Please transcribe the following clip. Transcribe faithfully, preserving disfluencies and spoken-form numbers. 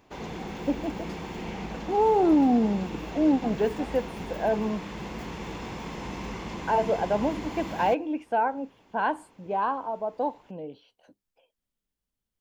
Uh, uh, das ist jetzt, ähm, also da muss ich jetzt eigentlich sagen, fast ja, aber doch nicht.